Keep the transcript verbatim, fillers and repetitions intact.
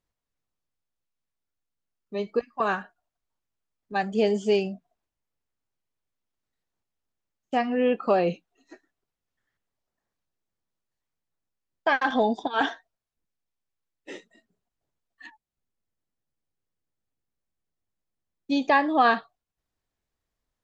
玫瑰花、满天星、向日葵、大红花、鸡蛋花。